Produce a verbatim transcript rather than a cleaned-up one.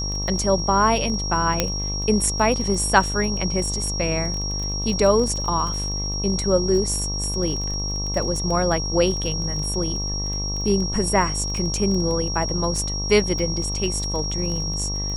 until by and by, in spite of his suffering and his despair, he dozed off into a loose sleep that was more like waking than sleep, being possessed continually by the most vivid and distasteful dreams,